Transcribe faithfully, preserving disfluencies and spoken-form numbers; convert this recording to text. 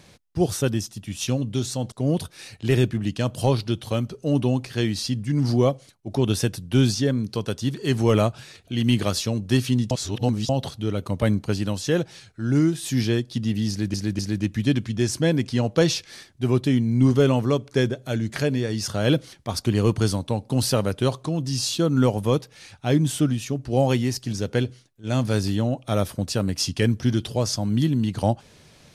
pour sa destitution, deux cents contre. Les républicains proches de Trump ont donc réussi d'une voix au cours de cette deuxième tentative. Et voilà, l'immigration définitivement au centre de la campagne présidentielle. Le sujet qui divise les, les, les députés depuis des semaines et qui empêche de voter une nouvelle enveloppe d'aide à l'Ukraine et à Israël parce que les représentants conservateurs conditionnent leur vote à une solution pour enrayer ce qu'ils appellent l'invasion à la frontière mexicaine. Plus de trois cent mille migrants